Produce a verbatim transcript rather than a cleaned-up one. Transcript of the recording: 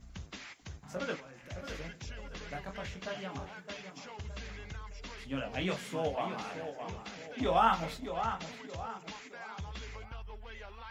Sapete qual è il terzo? La capacità di amare. Signore, ma io so amare. Io amo, io amo, io amo.